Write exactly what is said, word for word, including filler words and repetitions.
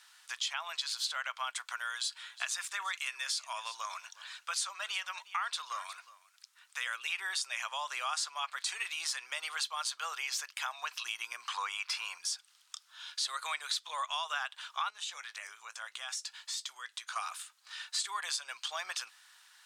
The challenges of startup entrepreneurs as if they were in this all alone. But so many of them aren't alone. They are leaders and they have all the awesome opportunities and many responsibilities that come with leading employee teams. So we're going to explore all that on the show today with our guest, Stuart Ducoff. Stuart is an employment and